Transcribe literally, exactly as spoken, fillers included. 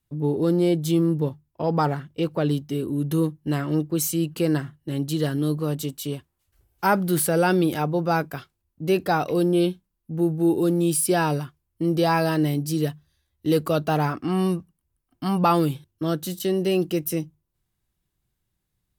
bụ onye ji mbọ ọ gbara ịkwalite udo na nkwụsi ike na Naịjirịa n'oge ọchịchị ya. Abdulsalami Abubakar dịka onye bụbu onyeisiala ndị agha Naịjirịa lekọtara mgbanwe n'ọchịchị ndị nkịtị